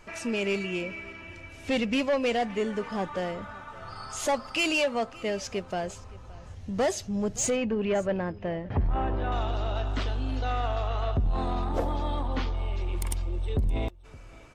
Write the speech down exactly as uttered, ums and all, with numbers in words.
मेरे लिए, फिर भी वो मेरा दिल दुखाता है। सबके लिए वक्त है उसके पास, बस मुझसे ही दूरियां बनाता है।